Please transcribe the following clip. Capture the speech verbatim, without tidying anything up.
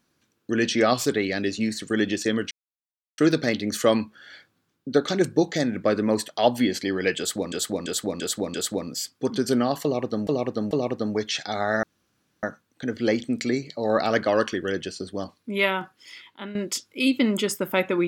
religiosity and his use of religious imagery through the paintings from, they're kind of bookended by the most obviously religious ones, just one, just one, just one, just ones. But there's an awful lot of them, a lot of them, a lot of them which are, are kind of latently or allegorically religious as well. Yeah, and even just the fact that we